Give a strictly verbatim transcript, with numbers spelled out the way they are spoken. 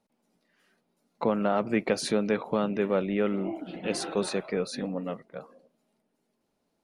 Con la abdicación de Juan de Balliol, Escocia quedó sin monarca.